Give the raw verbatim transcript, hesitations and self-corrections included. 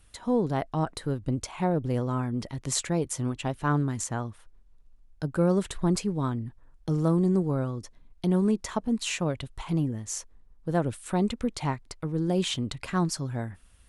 Told I ought to have been terribly alarmed at the straits in which I found myself. A girl of twenty-one, alone in the world, and only twopence short of penniless, without a friend to protect, a relation to counsel her,